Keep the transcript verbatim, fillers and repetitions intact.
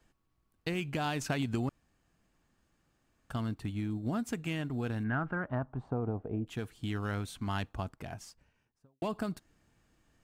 Hey guys, how you doing? Coming to you once again with another episode of Age of Heroes, my podcast. So welcome to